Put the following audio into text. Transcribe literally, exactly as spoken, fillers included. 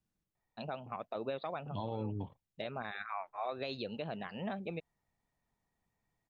bản thân họ tự bêu xấu bản thân họ luôn, Ồ, để mà họ, họ gây dựng cái hình ảnh đó, giống như